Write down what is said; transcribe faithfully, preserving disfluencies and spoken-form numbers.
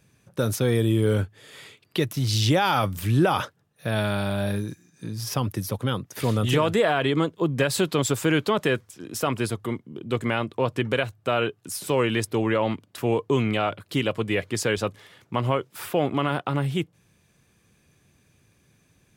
Så är det ju ett jävla eh, samtidsdokument från den tiden. Ja, det är det ju. Men, och dessutom så förutom att det är ett samtidsdokument och att det berättar sorglig historia om två unga killar på dekis, så är det så att man har, fång, man har, han har hittat